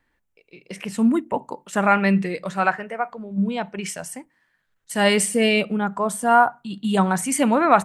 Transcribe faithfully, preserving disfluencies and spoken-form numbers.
eh, es que son muy pocos, o sea, realmente, o sea, la gente va como muy a prisas, ¿eh? O sea, es eh, una cosa y, y aún así se mueve bastante.